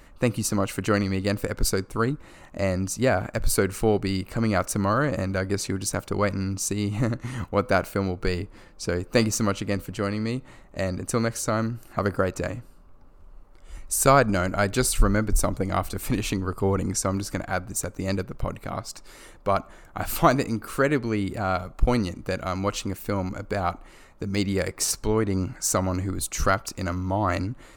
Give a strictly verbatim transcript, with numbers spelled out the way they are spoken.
Thank you so much for joining me again for episode three. And yeah, episode four will be coming out tomorrow, and I guess you'll just have to wait and see what that film will be. So thank you so much again for joining me, and until next time, have a great day. Side note, I just remembered something after finishing recording, so I'm just going to add this at the end of the podcast. But I find it incredibly uh, poignant that I'm watching a film about the media exploiting someone who was trapped in a mine